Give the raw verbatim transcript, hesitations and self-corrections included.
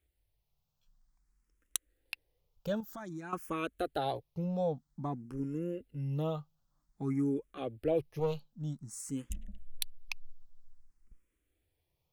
Ken fa ya fa tata okumo ba bonu na oyo abla otwɛ ne nsia.